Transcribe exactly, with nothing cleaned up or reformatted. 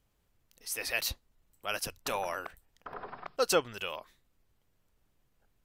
Is this it? Well, it's a door. Let's open the door.